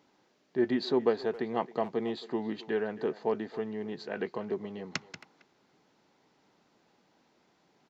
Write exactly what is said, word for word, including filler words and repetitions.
they did so by setting up companies through which they rented four different units at the condominium